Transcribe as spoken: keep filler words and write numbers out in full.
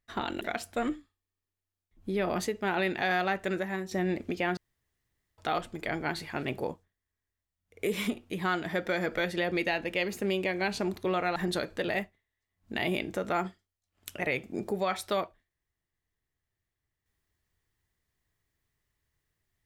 Rakastan. Joo, sit mä olin ö, laittanut tähän sen, mikä on taus, mikä on kans ihan niinku ihan höpö höpö, sillä ei ole mitään tekemistä minkään kanssa, mutta kun Lorella hän soittelee näihin tota, eri kuvasto